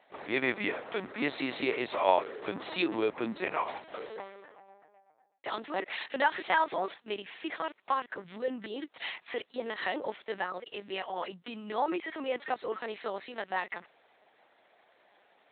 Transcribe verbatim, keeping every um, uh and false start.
w w w punt b c c s a punt co punt n a. Antwoord. Vandag gesels ons met die Figart Park Woonbuurt Vereniging, oftewel die F W A, 'n dinamiese gemeenskapsorganisasie wat werk aan